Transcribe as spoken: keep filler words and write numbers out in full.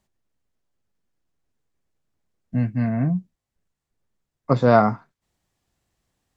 Ujú. O sea,